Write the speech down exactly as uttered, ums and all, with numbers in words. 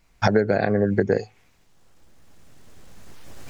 حاببها يعني من البداية.